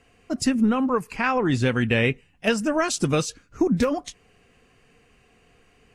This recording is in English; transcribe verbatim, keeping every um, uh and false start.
relative number of calories every day as the rest of us who don't